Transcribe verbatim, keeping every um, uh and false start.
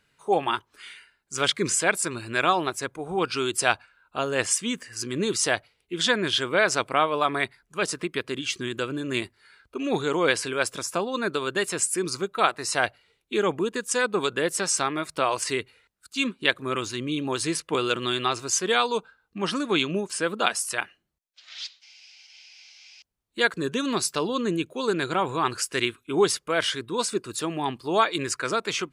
Хома. З важким серцем генерал на це погоджується, але світ змінився і вже не живе за правилами двадцятип'ятирічної давнини. Тому героя Сильвестра Сталлоне доведеться з цим звикатися, і робити це доведеться саме в Талсі. Втім, як ми розуміємо зі спойлерної назви серіалу, можливо, йому все вдасться. Як не дивно, Сталлоне ніколи не грав гангстерів, і ось перший досвід у цьому амплуа, і не сказати, щоб